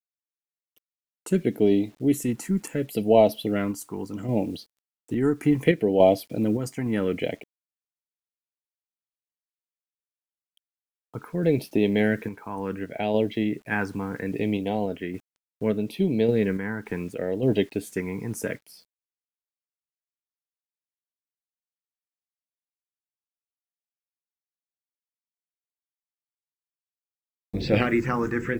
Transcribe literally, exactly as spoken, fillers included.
Typically, we see two types of wasps around schools and homes, the European paper wasp and the western yellowjacket. According to the American College of Allergy, Asthma, and Immunology, more than two million Americans are allergic to stinging insects. So how do you tell the difference